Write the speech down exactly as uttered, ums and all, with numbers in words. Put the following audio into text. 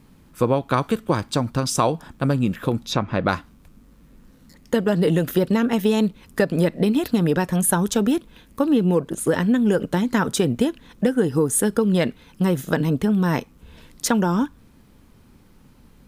và báo cáo kết quả trong tháng sáu năm hai nghìn không trăm hai mươi ba. Tập đoàn Điện lực Việt Nam E V N cập nhật đến hết ngày mười ba tháng sáu cho biết có mười một dự án năng lượng tái tạo chuyển tiếp đã gửi hồ sơ công nhận ngày vận hành thương mại. Trong đó,